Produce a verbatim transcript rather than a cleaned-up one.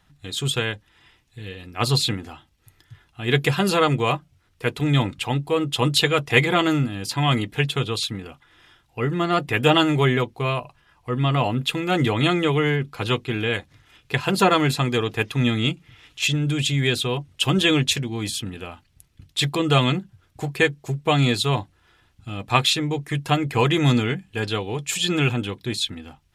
수사에 나섰습니다. 이렇게 한 사람과 대통령, 정권 전체가 대결하는 상황이 펼쳐졌습니다. 얼마나 대단한 권력과 얼마나 엄청난 영향력을 가졌길래 이렇게 한 사람을 상대로 대통령이 진두지휘에서 전쟁을 치르고 있습니다. 집권당은 국회 국방위에서 박신부 규탄 결의문을 내자고 추진을 한 적도 있습니다.